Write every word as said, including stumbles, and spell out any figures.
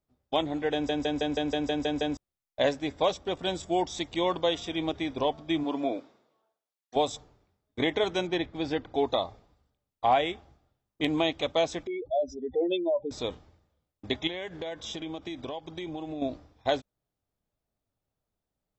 one hundred as the first preference vote secured by Shrimati Draupadi Murmu was greater than the requisite quota, I, in my capacity as returning officer, declared that Shrimati Draupadi Murmu has